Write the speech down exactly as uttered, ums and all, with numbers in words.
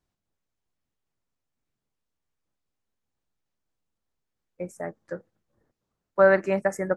Exacto. Puedo ver quién está haciendo